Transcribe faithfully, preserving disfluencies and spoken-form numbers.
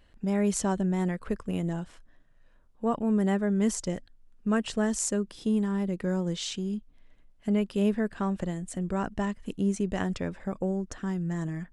Mary saw the manner quickly enough. What woman ever missed it, much less so keen-eyed a girl as she? And it gave her confidence and brought back the easy banter of her old-time manner.